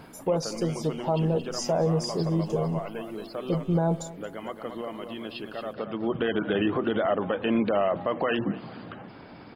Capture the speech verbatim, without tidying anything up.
west is the permanent sinus region. It meant daga Makka zuwa Madina shekara ta dubu ɗaya da ɗari hudu da arba'in da bakwai